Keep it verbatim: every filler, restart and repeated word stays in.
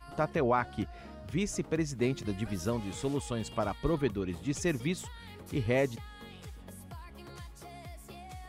Tateuaki, vice-presidente da Divisão de Soluções para Provedores de Serviço e head